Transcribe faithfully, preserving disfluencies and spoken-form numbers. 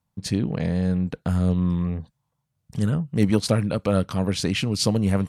to, and um, you know, maybe you'll start up a conversation with someone you haven't